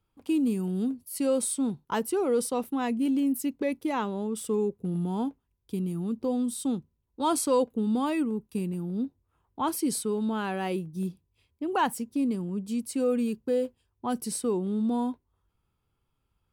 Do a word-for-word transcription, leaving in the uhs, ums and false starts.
Kìnìún tí ó sùn àti òro sọ fún agilintí pé kí àwọn ó so okùn mọ́ kìnìún tó ń sùn. Wọ́n so okùn mọ́ ìrù kìnìún, wọ́n sì so mọ́ ara igi. Nígbà tí kìnìún jí tí ó rí i pé wọ́n ti so òun mọ́